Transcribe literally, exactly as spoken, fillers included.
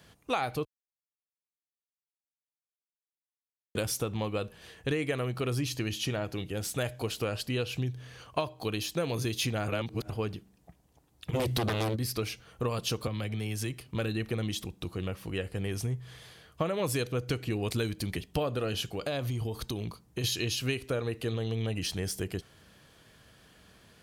Látod, érezted magad. Régen, amikor az Istivel is csináltunk ilyen snack kóstolást, ilyesmit, akkor is nem azért csinálom, hogy mit tudom, biztos rohadt sokan megnézik, mert egyébként nem is tudtuk, hogy meg fogják-e nézni, hanem azért, mert tök jó volt, leütünk egy padra, és akkor elvihogtunk, és, és végtermékként meg még meg is nézték egy